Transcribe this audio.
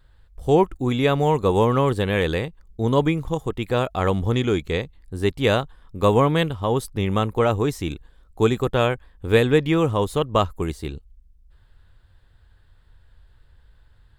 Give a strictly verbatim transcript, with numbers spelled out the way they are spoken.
Fort উইলিয়ামৰ গভৰ্ণৰ-জেনেৰেলে ঊনবিংশ শতিকাৰ আৰম্ভণিলৈকে যেতিয়া গভৰ্ণমেণ্ট হাউচ নিৰ্মাণ কৰা হৈছিল, কলিকতাৰ বেলভেডিয়েৰ হাউচত বাস কৰিছিল।